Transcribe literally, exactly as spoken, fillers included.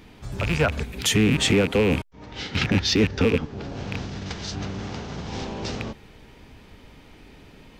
Así se hace. Sí, sí a todo. Sí a todo.